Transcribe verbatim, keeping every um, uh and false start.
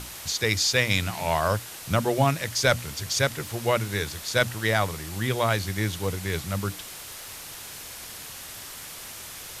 stay sane are, number one, acceptance. Accept it for what it is. Accept reality. Realize it is what it is. Number two,